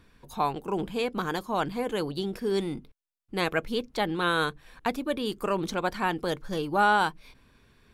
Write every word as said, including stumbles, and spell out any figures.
ของกรุงเทพมหานครให้เร็วยิ่งขึ้นนายประพิตรจันมาอธิบดีกรมชลประทานเปิดเผยว่า